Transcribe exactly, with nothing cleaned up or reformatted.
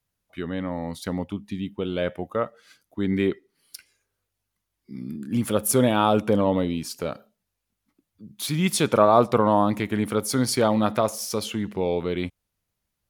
più o meno siamo tutti di quell'epoca, quindi l'inflazione alta non l'ho mai vista. Si dice tra l'altro no, anche che l'inflazione sia una tassa sui poveri.